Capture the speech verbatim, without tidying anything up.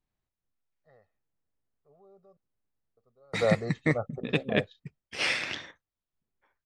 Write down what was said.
É, eu, eu dou desde que nasceu, ele mexe.